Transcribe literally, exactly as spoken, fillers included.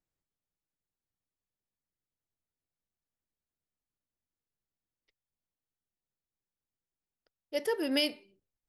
Ya tabii,